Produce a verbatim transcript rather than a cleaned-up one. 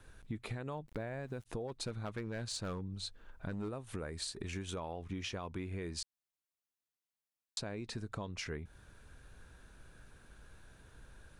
You cannot bear the thoughts of having their Solmes, and Lovelace is resolved you shall be his. Say to the contrary.